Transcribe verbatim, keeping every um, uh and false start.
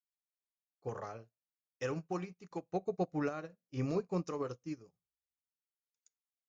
Corral era un político poco popular y muy controvertido.